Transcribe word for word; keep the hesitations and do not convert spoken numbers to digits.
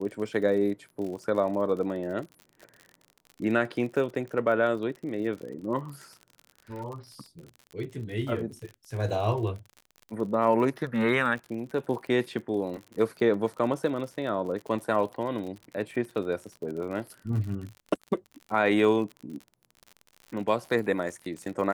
noite, vou chegar aí, tipo, sei lá, uma hora da manhã. E na quinta eu tenho que trabalhar às oito e meia, velho. Nossa. Nossa, oito e meia? Você, você vai dar aula? Vou dar aula oito e meia na quinta, porque, tipo, eu fiquei, vou ficar uma semana sem aula. E quando você é autônomo, é difícil fazer essas coisas, né? Uhum. Aí eu não posso perder mais que isso. Então, na